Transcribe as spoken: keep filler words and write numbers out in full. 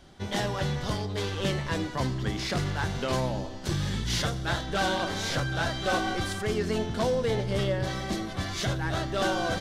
No one pulled me in and promptly shut that door. Shut that door, shut that door, it's freezing cold in here. Shut that door.